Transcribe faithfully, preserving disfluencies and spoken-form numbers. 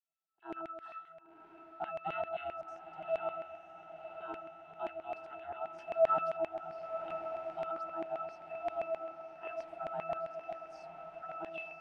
Uh, my plan is to show uh, my most tutorials in apps Legos, like loves Legos, and transfer Legos. It's pretty much